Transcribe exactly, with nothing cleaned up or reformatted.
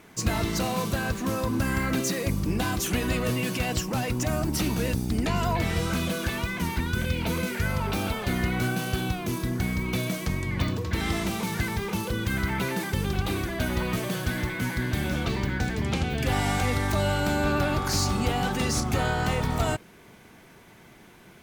It's not all that romantic, not really when you get right down to it, no.